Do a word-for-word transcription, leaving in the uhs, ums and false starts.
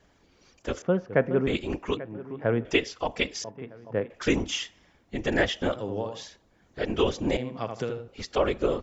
The first category include heritage orchids that clinch international awards and those named after historical